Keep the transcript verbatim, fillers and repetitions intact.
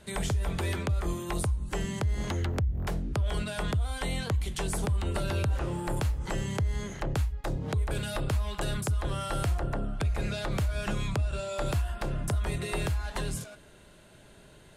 Champagne bottles, mm-hmm. Throwing that money like you just won the lotto, mm-hmm. We've been up all damn summer, making that bread and butter. Tell me, did I just